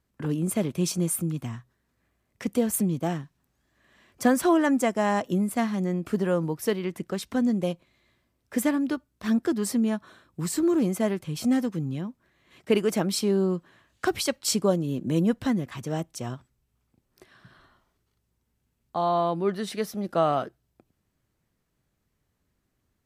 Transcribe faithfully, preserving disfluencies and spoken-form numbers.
인사를 대신했습니다. 그때였습니다. 전 서울 남자가 인사하는 부드러운 목소리를 듣고 싶었는데 그 사람도 방긋 웃으며 웃음으로 인사를 대신하더군요. 그리고 잠시 후 커피숍 직원이 메뉴판을 가져왔죠. 아, 뭘 드시겠습니까?